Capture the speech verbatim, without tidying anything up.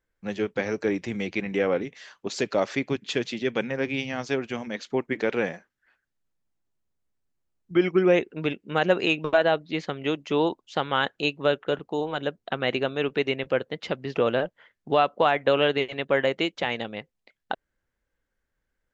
ने जो पहल करी थी मेक इन इंडिया वाली, उससे काफी कुछ चीजें बनने लगी हैं यहाँ से, और जो हम एक्सपोर्ट भी कर रहे हैं। बिल्कुल भाई बिल, मतलब एक बात आप ये समझो, जो सामान एक वर्कर को मतलब अमेरिका में रुपए देने पड़ते हैं छब्बीस डॉलर, वो आपको आठ डॉलर देने पड़ रहे थे चाइना में।